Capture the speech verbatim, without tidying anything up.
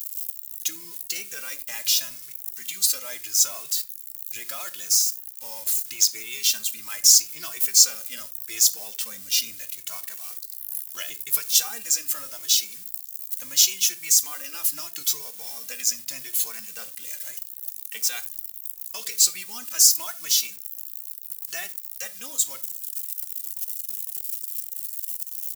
To take the right action, produce the right result, regardless of these variations we might see. You know, if it's a, you know, baseball throwing machine that you talked about. Right. If a child is in front of the machine, the machine should be smart enough not to throw a ball that is intended for an adult player, right? Exactly. Okay, so we want a smart machine that, that knows what